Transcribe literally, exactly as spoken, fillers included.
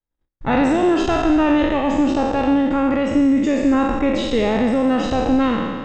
Аризона штатында Америка Кошмо Штаттарынын Конгрессинин мүчөсүн атып кетишти. Аризона штатына